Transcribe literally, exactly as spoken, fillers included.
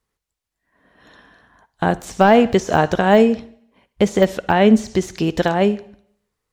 A zwei bis A drei, S F eins bis G drei,